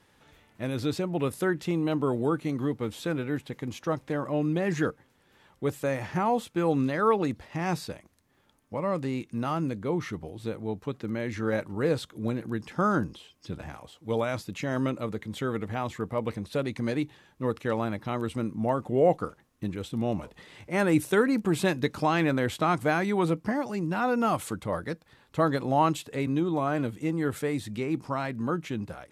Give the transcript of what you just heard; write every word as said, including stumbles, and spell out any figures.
and has assembled a thirteen-member working group of senators to construct their own measure. With the House bill narrowly passing, what are the non-negotiables that will put the measure at risk when it returns to the House? We'll ask the chairman of the conservative House Republican Study Committee, North Carolina Congressman Mark Walker, in just a moment. And a thirty percent decline in their stock value was apparently not enough for Target. Target launched a new line of in-your-face gay pride merchandise.